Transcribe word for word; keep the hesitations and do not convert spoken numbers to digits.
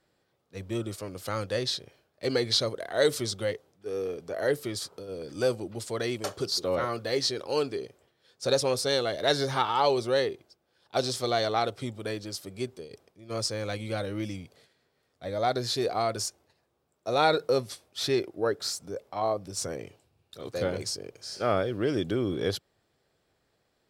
they build it from the foundation. They making sure the earth is great. The the earth is uh, level before they even put Start. the foundation on there. So that's what I'm saying. Like, that's just how I was raised. I just feel like a lot of people, they just forget that. You know what I'm saying? Like, you got to really, like, a lot of shit, all this, a lot of shit works the, all the same. Okay. If that makes sense. No, it really do. It's